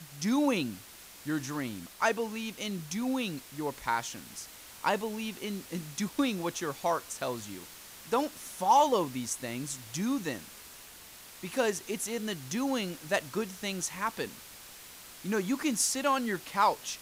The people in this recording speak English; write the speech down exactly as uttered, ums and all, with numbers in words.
doing your dream. I believe in doing your passions. I believe in, in doing what your heart tells you. Don't follow these things, do them. Because it's in the doing that good things happen. You know, you can sit on your couch